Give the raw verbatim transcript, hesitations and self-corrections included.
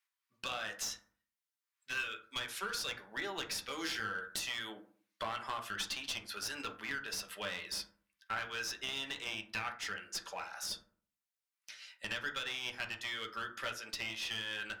but the my first like real exposure to Bonhoeffer's teachings was in the weirdest of ways. I was in a doctrines class, and everybody had to do a group presentation